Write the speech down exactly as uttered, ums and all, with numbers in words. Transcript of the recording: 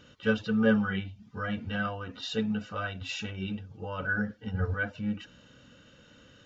just a memory. Right now it signified shade, water, and a refuge